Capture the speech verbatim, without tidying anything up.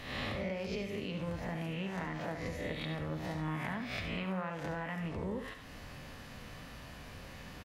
దయచేసి ఈ రూల్స్ అనేవి మనం ప్రాసెస్ చేసిన రూల్స్ అనమాట. మేము వాళ్ళ ద్వారా మీకు